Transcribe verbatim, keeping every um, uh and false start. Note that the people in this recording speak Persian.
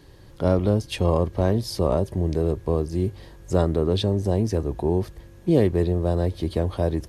قبل از چهار پنج ساعت مونده به بازی زن داداشم زنگ زد و گفت میای بریم ونک یکم خرید